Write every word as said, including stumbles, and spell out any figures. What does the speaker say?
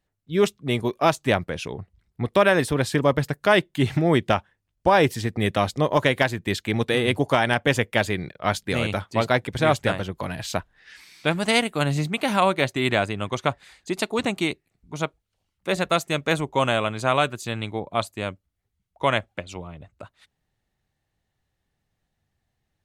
just niin kuin astianpesuun. Mutta todellisuudessa sillä voi pestä kaikki muita, paitsi sitten niitä astioita. No okei, okay, käsitiskiin, mutta ei, ei kukaan enää pese käsin astioita, niin, vaan siis kaikki pesee astianpesukoneessa. Tämä on muuten erikoinen. Siis mikähän oikeasti idea siinä on, koska sit sä kuitenkin, kun sä peset astian pesukoneella, niin sä laitat sinne niin kuin astian konepesuainetta.